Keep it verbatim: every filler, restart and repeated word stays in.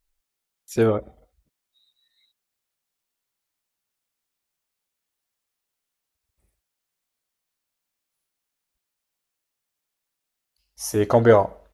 C'est vrai. C'est Canberra.